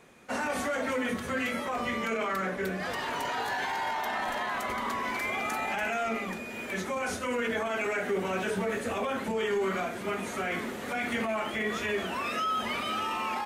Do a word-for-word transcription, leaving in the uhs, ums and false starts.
The house record is pretty fucking good, I reckon. And um, there's quite a story behind the record, but I just wanted to, I won't bore you all with that, I just wanted to say thank you, Mark Kitchen.